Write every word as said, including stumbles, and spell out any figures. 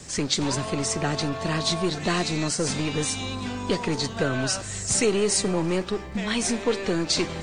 Sentimos a felicidade entrar de verdade em nossas vidas e acreditamos ser esse o momento mais importante